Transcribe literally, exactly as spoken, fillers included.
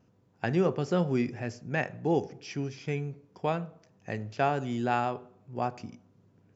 I knew a person who has met both Chew Kheng Chuan and Jah Lelawati